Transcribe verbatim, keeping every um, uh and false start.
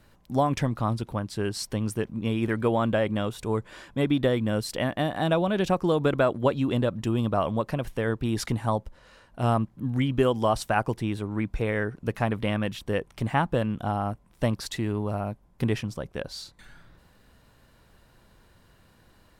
long-term consequences, things that may either go undiagnosed or may be diagnosed. And, and I wanted to talk a little bit about what you end up doing about it and what kind of therapies can help um, rebuild lost faculties or repair the kind of damage that can happen uh, thanks to uh, conditions like this.